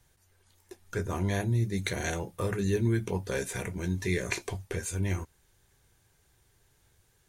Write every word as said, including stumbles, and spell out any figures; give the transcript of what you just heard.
Bydd angen iddi gael yr un wybodaeth er mwyn deall popeth yn iawn.